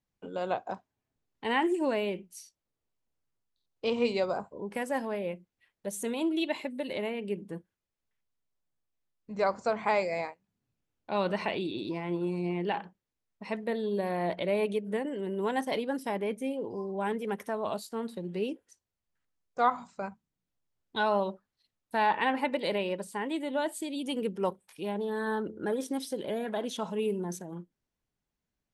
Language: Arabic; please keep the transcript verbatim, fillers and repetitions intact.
لا لا. انا عندي هوايات ايه هي بقى؟ وكذا هواية، بس mainly بحب القراية جدا. دي اكتر حاجة يعني؟ اه ده حقيقي يعني. لا، بحب القراية جدا من وانا تقريبا في اعدادي، وعندي مكتبة اصلا في البيت. تحفة. اه، فانا بحب القراية، بس عندي دلوقتي reading block، يعني ماليش نفس القراية بقالي شهرين مثلا.